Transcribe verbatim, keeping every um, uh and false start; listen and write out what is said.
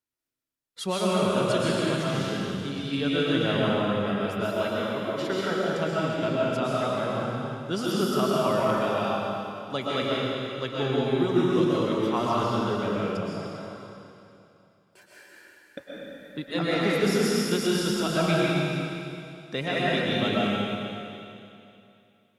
So I don't know. That's a good question. The, the other thing I want to bring up is that, like, I'm sure that Kentucky is better than South Carolina. This is the tough part about, like, like, like, when we really look at the positive they're better than South Carolina. I mean, because this is this is the tough. I mean, they haven't beaten anybody.